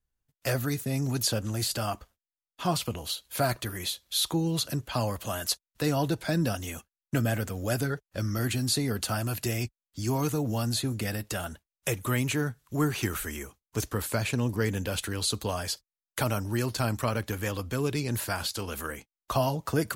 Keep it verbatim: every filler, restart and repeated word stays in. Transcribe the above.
everything would suddenly stop. Hospitals, factories, schools, and power plants, they all depend on you. No matter the weather, emergency, or time of day, you're the ones who get it done. At Grainger, we're here for you with professional-grade industrial supplies. Count on real-time product availability and fast delivery. Call, click